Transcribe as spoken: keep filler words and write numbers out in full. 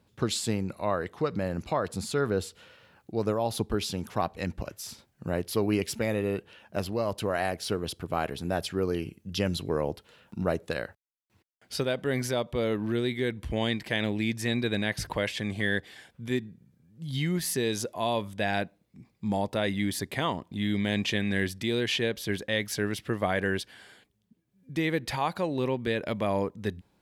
purchasing our equipment and parts and service, well, they're also purchasing crop inputs, right? So we expanded it as well to our ag service providers, and that's really Jim's world right there. So that brings up a really good point, kind of leads into the next question here. The uses of that multi-use account. You mentioned there's dealerships, there's ag service providers. David, talk a little bit about the